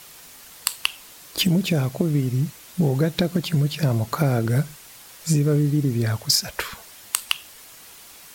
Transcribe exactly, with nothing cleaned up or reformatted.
Kimu kyakubiri bw'ogattako kimu kya mukaaga ziba bibiri byakusatu.